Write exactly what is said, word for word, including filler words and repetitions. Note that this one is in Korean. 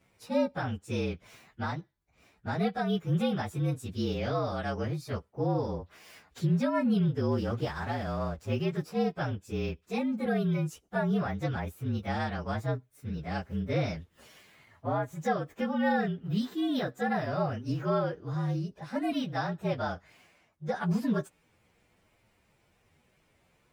최애빵집 만, 마늘빵이 굉장히 맛있는 집이에요 라고 해주셨고, 김정환님도 여기 알아요. 제게도 최애빵집 잼 들어있는 식빵이 완전 맛있습니다 라고 하셨습니다. 근데 와 진짜 어떻게 보면 위기였잖아요. 이거 와 이, 하늘이 나한테 막 아, 무슨 뭐